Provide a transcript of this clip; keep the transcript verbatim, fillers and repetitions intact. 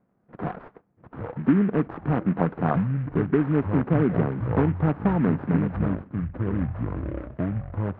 Beam Experten-Podcast für Business Intelligence und Performance Management.